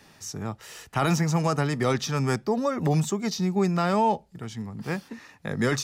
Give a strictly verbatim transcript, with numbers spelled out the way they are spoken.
했어요. 다른 생선과 달리 멸치는 왜 똥을 몸속에 지니고 있나요? 이러신 건데 멸치